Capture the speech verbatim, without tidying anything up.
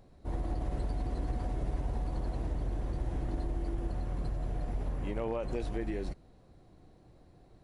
You know what? This video is